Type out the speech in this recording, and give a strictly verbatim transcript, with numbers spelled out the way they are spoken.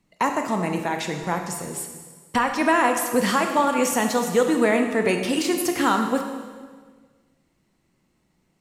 Ethical manufacturing practices. Pack your bags with high-quality essentials you'll be wearing for vacations to come with